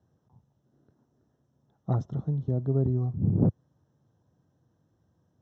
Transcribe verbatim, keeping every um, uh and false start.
Астрахань, я говорила!